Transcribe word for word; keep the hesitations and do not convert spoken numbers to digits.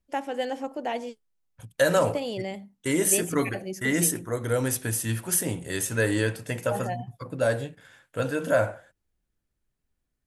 tá fazendo a faculdade É, de não. T I, né? Esse, Nesse prog caso em esse exclusivo. programa específico, sim. Esse daí tu tem que estar fazendo Aham. faculdade para tu entrar.